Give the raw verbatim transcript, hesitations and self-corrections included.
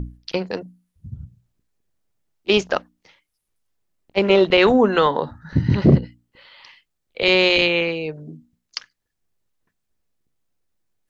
Entonces, listo. En el de uno, eh,